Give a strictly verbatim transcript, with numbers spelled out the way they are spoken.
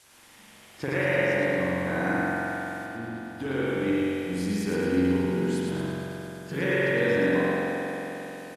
Très content de vous y servir au deux semaines. Très